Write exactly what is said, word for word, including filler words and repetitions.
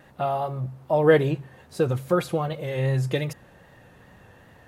um, already. So the first one is getting